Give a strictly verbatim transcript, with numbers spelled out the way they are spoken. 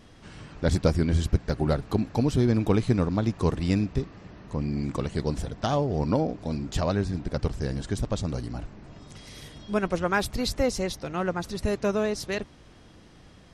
La situación es espectacular. ¿Cómo, cómo se vive en un colegio normal y corriente, con colegio concertado o no, con chavales de catorce años? ¿Qué está pasando allí, Mar? Bueno, pues lo más triste es esto, ¿no? Lo más triste de todo es ver